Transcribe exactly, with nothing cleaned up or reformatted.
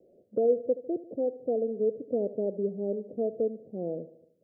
There is a food court selling roti prata behind Catherine's house.